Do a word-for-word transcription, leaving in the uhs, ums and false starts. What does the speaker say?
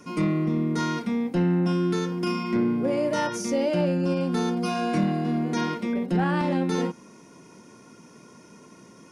Without saying a word, you can light up the